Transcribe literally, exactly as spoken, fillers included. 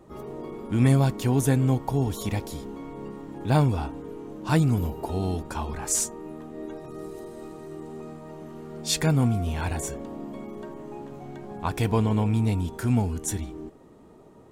梅は狂然の子を開き、蘭は背後の子を香らす。鹿のみにあらず、あけぼのの峰に雲移り、